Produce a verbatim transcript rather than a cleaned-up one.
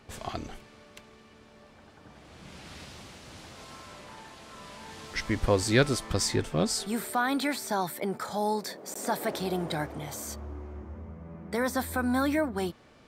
an. Spiel pausiert, es passiert was. You find yourself in cold, suffocating darkness. There is a familiar weight